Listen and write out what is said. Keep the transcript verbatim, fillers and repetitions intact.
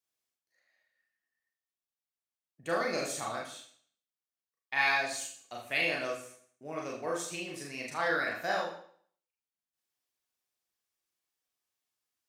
During those times, as a fan of one of the worst teams in the entire N F L,